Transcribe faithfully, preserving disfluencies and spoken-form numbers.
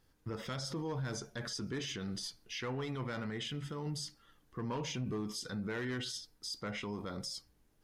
The festival has exhibitions, showing of animation films, promotion booths and various special events.